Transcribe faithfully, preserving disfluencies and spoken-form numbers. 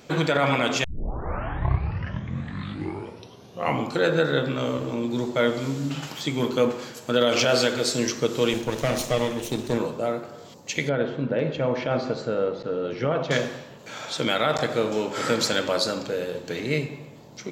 De rămână ce am încredere în, în grupul. Sigur că mă deranjează că sunt jucători importanți care nu sunt în lot, dar cei care sunt aici au șansă să, să joace, să-mi arate că putem să ne bazăm pe, pe ei.